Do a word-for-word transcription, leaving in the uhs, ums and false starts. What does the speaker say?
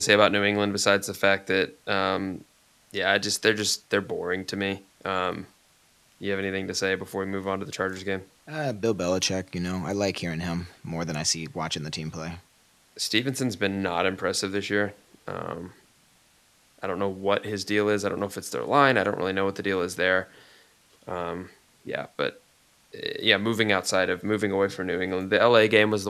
say about New England besides the fact that, um, yeah, I just they're just they're boring to me. Um, you have anything to say before we move on to the Chargers game? Uh, Bill Belichick, you know, I like hearing him more than I see watching the team play. Stevenson's been not impressive this year. Um, I don't know what his deal is. I don't know if it's their line. I don't really know what the deal is there. Um, yeah, but yeah, moving outside of moving away from New England, the L A game was the